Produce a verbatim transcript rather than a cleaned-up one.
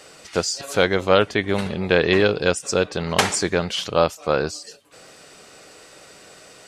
dass Vergewaltigung in der Ehe erst seit den Neunzigern strafbar ist.